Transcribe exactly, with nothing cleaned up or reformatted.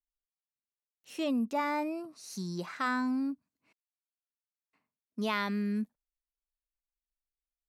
训瞻喜夯，念